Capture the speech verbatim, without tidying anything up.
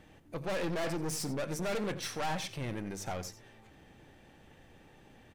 But imagine this, there's not even a trash can in this house.